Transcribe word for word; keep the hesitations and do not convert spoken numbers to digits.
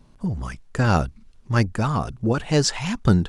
Oh, my God, my God, what has happened?